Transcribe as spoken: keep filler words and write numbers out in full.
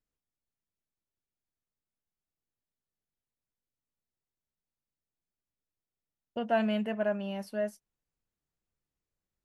Totalmente, para mí eso es